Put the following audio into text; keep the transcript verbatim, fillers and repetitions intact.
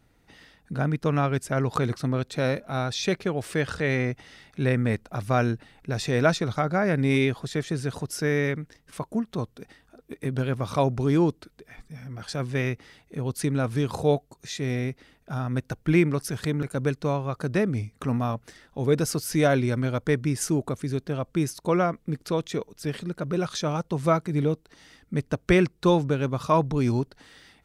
גם עיתון הארץ היה לו חלק, זאת אומרת שהשקר הופך אה, לאמת. אבל לשאלה שלך, גיא, אני חושב שזה חוצה פקולטות אה, ברווחה או בריאות. עכשיו אה, רוצים להעביר חוק שהמטפלים לא צריכים לקבל תואר אקדמי. כלומר, העובד הסוציאלי, המרפא בעיסוק, הפיזיותרפיסט, כל המקצועות שצריך לקבל הכשרה טובה כדי להיות מטפל טוב ברווחה או בריאות,